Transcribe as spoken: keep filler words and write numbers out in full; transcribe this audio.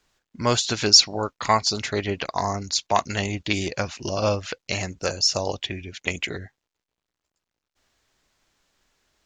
Most of his work concentrated on spontaneity of love and the solitude of nature.